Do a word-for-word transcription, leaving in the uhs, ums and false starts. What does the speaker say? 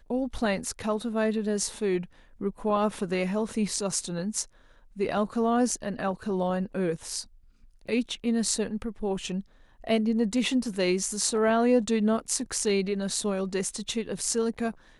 All plants cultivated as food require for their healthy sustenance the alkalis and alkaline earths, each in a certain proportion, and in addition to these, the Cerealia do not succeed in a soil destitute of silica,